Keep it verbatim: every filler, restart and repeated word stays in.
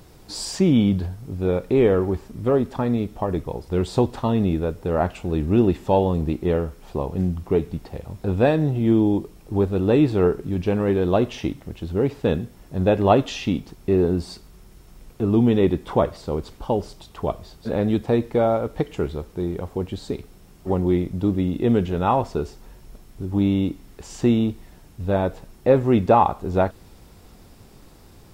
seed the air with very tiny particles. They're so tiny that they're actually really following the airflow in great detail. Then you, with a laser, you generate a light sheet, which is very thin, and that light sheet is illuminated twice, so it's pulsed twice. And you take uh, pictures of the of what you see. When we do the image analysis, we see that every dot is actually